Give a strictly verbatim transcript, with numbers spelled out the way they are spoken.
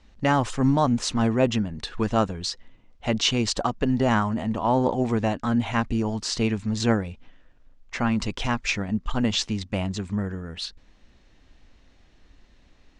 Now for months my regiment, with others, had chased up and down and all over that unhappy old state of Missouri, trying to capture and punish these bands of murderers.